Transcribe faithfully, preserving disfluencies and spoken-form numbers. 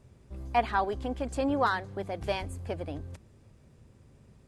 at how we can continue on with advanced pivoting.